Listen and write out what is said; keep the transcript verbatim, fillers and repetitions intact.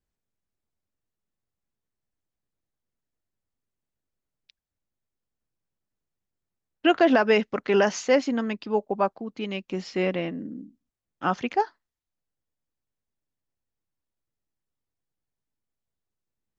Creo que es la B, porque la C, si no me equivoco, Bakú tiene que ser en África.